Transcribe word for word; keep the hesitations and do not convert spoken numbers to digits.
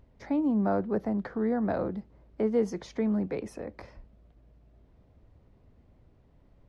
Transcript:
Training mode within career mode, it is extremely basic.